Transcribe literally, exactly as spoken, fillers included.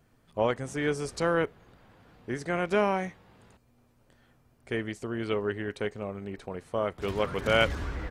All I can see is his turret. He's gonna die. K V three is over here taking on an E twenty-five. Good luck with that.